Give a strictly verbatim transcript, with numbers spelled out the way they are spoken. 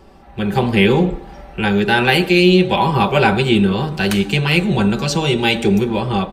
Mình không hiểu là người ta lấy cái vỏ hộp đó làm cái gì nữa, tại vì cái máy của mình nó có số email trùng với vỏ hộp.